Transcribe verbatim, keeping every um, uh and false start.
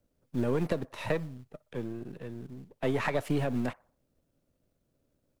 لو انت بتحب ال... ال... اي حاجه فيها من ناحيه